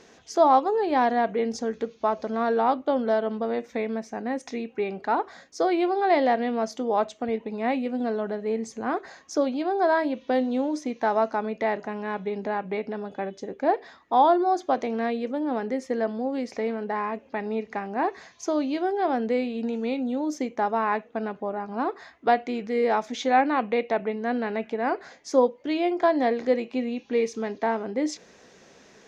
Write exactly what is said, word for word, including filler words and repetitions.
So அவங்க யார் அப்படின்னு சொல்லிட்டு பார்த்தோம்னா லாக்டவுனில் ரொம்பவே ஃபேமஸான ஸ்ரீ பிரியங்கா. ஸோ இவங்களை எல்லாருமே மஸ்ட்டு வாட்ச் பண்ணியிருப்பீங்க இவங்களோட ரீல்ஸ்லாம். ஸோ இவங்க தான் இப்போ நியூ சீதாவாக கமிட் ஆகிருக்காங்க அப்படின்ற அப்டேட் நமக்கு கிடச்சிருக்கு. ஆல்மோஸ்ட் பார்த்திங்கன்னா இவங்க வந்து சில மூவிஸ்லேயும் வந்து ஆக்ட் பண்ணியிருக்காங்க. ஸோ இவங்க வந்து இனிமேல் நியூ சீதாவாக ஆக்ட் பண்ண போகிறாங்களாம். பட் இது அஃபிஷியலான அப்டேட் அப்படின்னு தான் நினைக்கிறேன். ஸோ பிரியங்கா நல்கரிக்கு ரீப்ளேஸ்மெண்ட்டாக வந்து